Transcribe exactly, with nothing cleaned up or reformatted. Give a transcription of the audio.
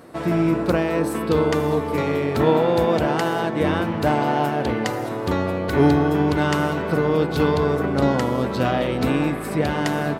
Ti presto che è ora di andare, un altro giorno già inizia